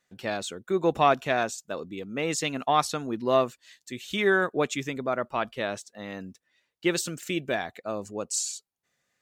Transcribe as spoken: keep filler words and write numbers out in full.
Podcasts or Google Podcasts, that would be amazing and awesome. We'd love to hear what you think about our podcast and give us some feedback of what's